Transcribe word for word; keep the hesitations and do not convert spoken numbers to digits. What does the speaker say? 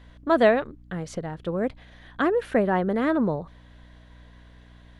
"Mother," I said afterward, "I'm afraid I am an animal."